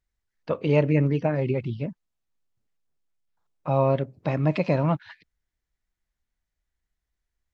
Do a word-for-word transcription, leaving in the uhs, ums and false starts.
तो एयरबीएनबी का आइडिया ठीक है। और पह- मैं क्या कह रहा हूँ ना,